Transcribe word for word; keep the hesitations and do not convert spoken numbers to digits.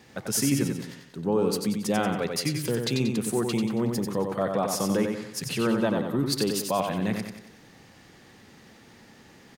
At the season, the Royals beat Down by two thirteen to fourteen points in Croke Park last Sunday, securing them a group stage spot in next